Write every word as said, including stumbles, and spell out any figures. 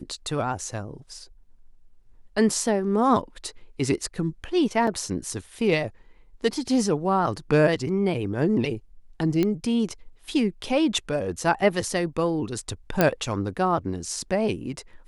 to ourselves. And so marked is its complete absence of fear that it is a wild bird in name only, and indeed few cage birds are ever so bold as to perch on the gardener's spade